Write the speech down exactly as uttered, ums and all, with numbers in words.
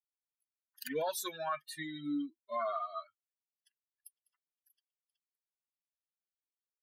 You also want to uh,